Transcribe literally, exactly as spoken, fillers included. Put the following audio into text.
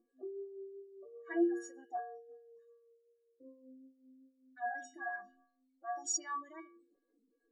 彼の姿はなかった。あの日から私が村に